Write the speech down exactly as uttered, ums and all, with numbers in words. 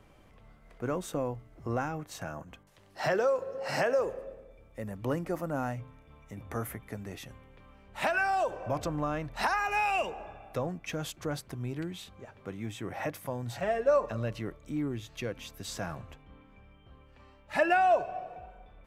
but also loud sound. Hello, hello! In a blink of an eye, in perfect condition. Hello! Bottom line, hello! Don't just trust the meters, yeah. but use your headphones hello. and let your ears judge the sound. Hello!